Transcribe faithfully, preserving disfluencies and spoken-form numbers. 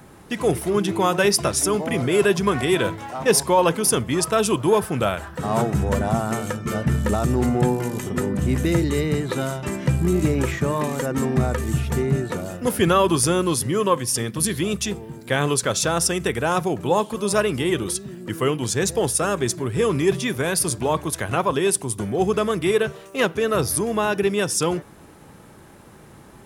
e confunde com a da Estação Primeira de Mangueira, escola que o sambista ajudou a fundar. Alvorada, lá no morro, que beleza, ninguém chora, não há tristeza. No final dos anos mil novecentos e vinte, Carlos Cachaça integrava o Bloco dos Arengueiros e foi um dos responsáveis por reunir diversos blocos carnavalescos do Morro da Mangueira em apenas uma agremiação.